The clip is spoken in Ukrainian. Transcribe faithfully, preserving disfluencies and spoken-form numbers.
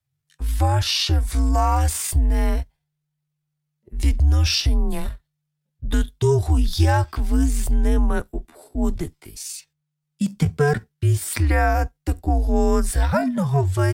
ваше власне відношення до того, як ви з ними обходитесь. І тепер після такого загального